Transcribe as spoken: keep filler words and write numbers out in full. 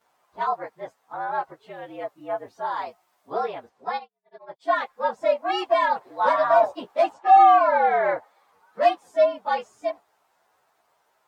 Calvert missed on an opportunity at the other side. Williams laying in the middle of the shot. Glove save, rebound. Wow. Lewandowski, they score! Great save by Sim.